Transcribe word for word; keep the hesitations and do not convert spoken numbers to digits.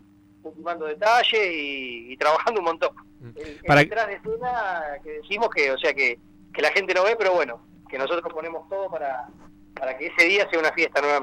ultimando detalles y, y trabajando un montón. El, Para... el detrás de escena que decimos que, o sea, que, que la gente no ve, pero bueno, que nosotros ponemos todo para, para que ese día sea una fiesta nuevamente.